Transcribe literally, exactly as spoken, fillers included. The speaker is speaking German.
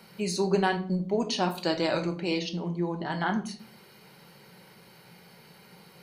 die sogenannten Botschafter der Europäischen Union ernannt.